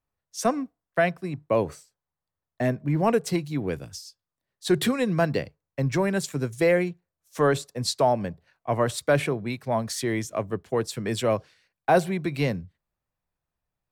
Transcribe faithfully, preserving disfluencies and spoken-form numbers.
Some, frankly, both. And we want to take you with us. So tune in Monday and join us for the very first installment of our special week-long series of reports from Israel as we begin